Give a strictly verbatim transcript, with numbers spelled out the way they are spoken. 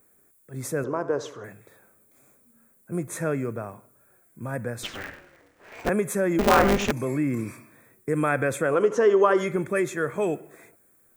But he says, my best friend. Let me tell you about my best friend. Let me tell you why you should believe in my best friend. Let me tell you why you can place your hope